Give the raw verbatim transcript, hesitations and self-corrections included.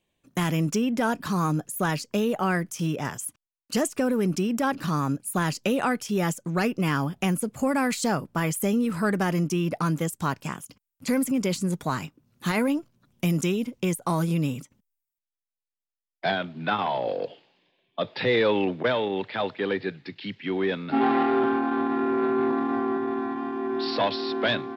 at Indeed.com slash A-R-T-S. Just go to Indeed.com slash A-R-T-S right now and support our show by saying you heard about Indeed on this podcast. Terms and conditions apply. Hiring? Indeed is all you need. And now, a tale well calculated to keep you in suspense.